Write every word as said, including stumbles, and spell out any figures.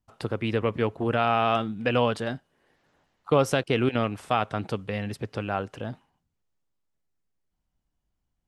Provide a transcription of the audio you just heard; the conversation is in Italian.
capito, proprio cura veloce, cosa che lui non fa tanto bene rispetto alle altre.